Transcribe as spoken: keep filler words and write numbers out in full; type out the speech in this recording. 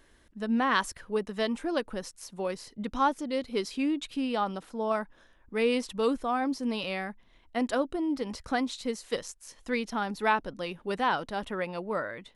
The mask with the ventriloquist's voice deposited his huge key on the floor, raised both arms in the air, and opened and clenched his fists three times rapidly without uttering a word.